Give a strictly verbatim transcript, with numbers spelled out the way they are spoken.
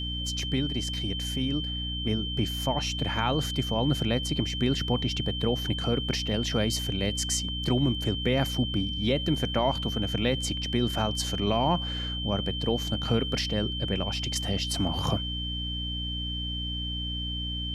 Das Spiel riskiert viel, weil bei fast der Hälfte von allen Verletzungen im Spielsport ist die betroffene Körperstelle schon eins verletzt gewesen. Darum empfiehlt die B F U bei jedem Verdacht auf eine Verletzung das Spielfeld zu verlassen und an der betroffenen Körperstelle einen Belastungstest zu machen.